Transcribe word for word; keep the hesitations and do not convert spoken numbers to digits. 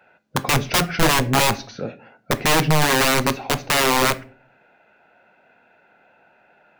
The construction of mosques occasionally arouses hostile